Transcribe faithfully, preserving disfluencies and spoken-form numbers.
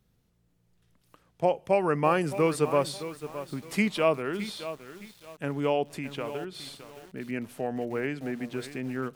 Paul, Paul reminds those of us who teach others, and we all teach others, maybe in formal ways, maybe just in your